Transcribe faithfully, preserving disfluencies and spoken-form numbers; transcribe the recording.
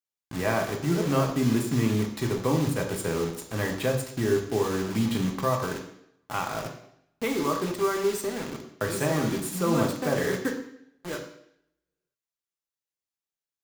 Yeah, if you have not been listening to the bonus episodes and are just here for Legion proper, uh, hey, welcome to our new sound. Our sound is so much better. Yep.